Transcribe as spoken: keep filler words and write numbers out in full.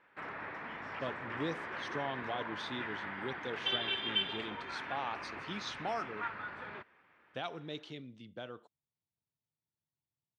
But with strong wide receivers and with their strength being getting to spots, if he's smarter, that would make him the better